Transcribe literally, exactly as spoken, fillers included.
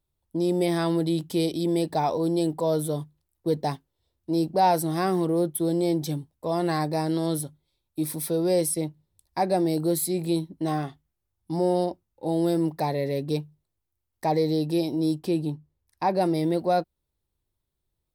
n'ime ha nwere ike ime ka onye nke ọzọ kweta. N'ikpeazụ ha hụrụ otu onye njem ka ọ na-aga n'ụzọ, ifufe wee sị, aga m egosi gị na mụ onwe m karịrị gị karịrị gị n'ike gị, aga m emekwa